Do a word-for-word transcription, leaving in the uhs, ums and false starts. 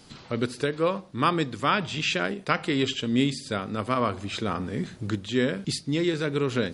Wobec tego mamy dwa dzisiaj takie jeszcze miejsca na wałach wiślanych, gdzie istnieje zagrożenie.